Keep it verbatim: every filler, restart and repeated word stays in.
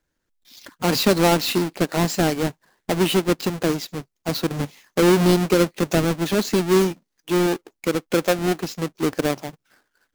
अरशद वारसी का कहाँ से आ गया? अभिषेक बच्चन था इसमें असुर में, और ये मेन कैरेक्टर था। मैं पूछ रहा हूँ सीबीआई जो कैरेक्टर था वो किसने प्ले करा था?